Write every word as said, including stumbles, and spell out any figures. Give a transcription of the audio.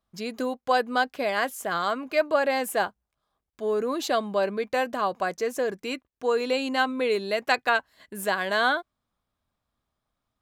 जी धूव पद्मा खेळांत सामकें बरें आसा. पोरूं शंबर मीटर धांवपाचे सर्तींत पयलें इनाम मेळिल्लें ताका, जाणा?